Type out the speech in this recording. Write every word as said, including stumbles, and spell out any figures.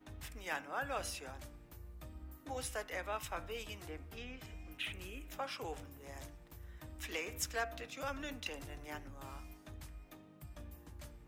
Januar losjagen. Muss das ever verwegen dem Eis und Schnee verschoben werden. Vielleicht klappt es ja am neunzehnten Januar.